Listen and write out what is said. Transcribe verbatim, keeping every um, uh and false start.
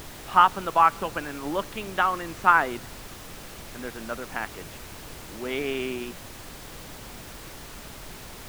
popping the box open and looking down inside, and there's another package way